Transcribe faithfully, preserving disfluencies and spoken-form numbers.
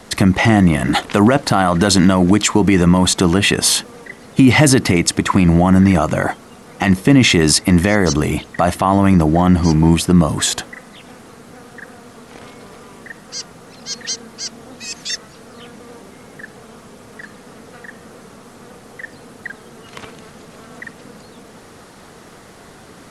companion, the reptile doesn't know which will be the most delicious. He hesitates between one and the other, and finishes invariably by following the one who moves the most.